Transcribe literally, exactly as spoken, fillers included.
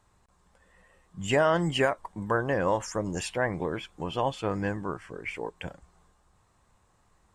Jean-Jacques Burnel from The Stranglers was also a member for a short time.